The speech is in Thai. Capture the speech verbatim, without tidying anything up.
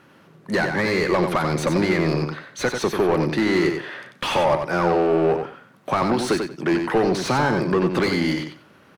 อยากให้ลองฟังสำเนียงแซกโซโฟนที่ถอดเอาความรู้สึกหรือโครงสร้างดนตรี